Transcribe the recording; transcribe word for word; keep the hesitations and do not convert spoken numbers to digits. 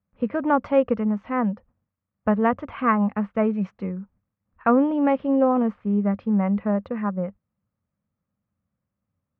He could not take it in his hand, but let it hang as daisies do, only making Lorna see that he meant her to have it.